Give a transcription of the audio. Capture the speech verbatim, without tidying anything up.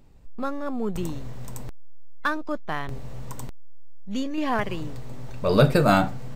mengemudi, angkutan, dini hari. But look at that.